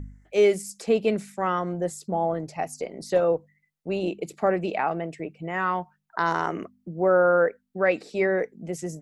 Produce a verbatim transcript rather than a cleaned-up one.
is taken from the small intestine. So we, it's part of the alimentary canal. Um, we're right here. This is